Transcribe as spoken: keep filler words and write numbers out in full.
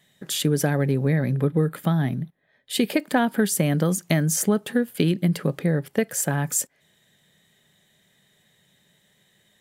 she was already wearing would work fine. She kicked off her sandals and slipped her feet into a pair of thick socks